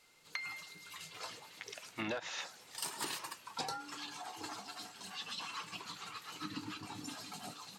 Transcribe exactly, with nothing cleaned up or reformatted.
neuf.